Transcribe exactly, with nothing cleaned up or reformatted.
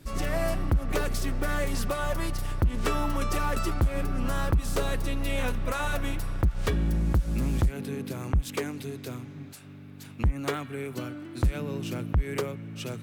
Ну как себя избавить, не думать о тебе, написать и не отправить. Ну где ты там и с кем ты там, мне наплевать, сделал шаг вперед, шаг